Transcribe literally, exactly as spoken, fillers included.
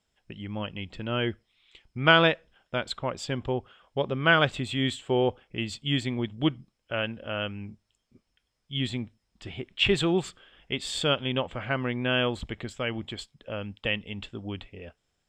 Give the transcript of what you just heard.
that you might need to know. Mallet, that's quite simple. What the mallet is used for is using with wood and um, using to hit chisels. It's certainly not for hammering nails because they will just um, dent into the wood here.